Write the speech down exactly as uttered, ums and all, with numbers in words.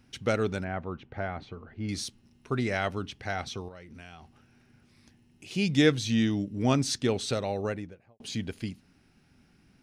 better than average passer. He's pretty average passer right now. He gives you one skill set already that helps you defeat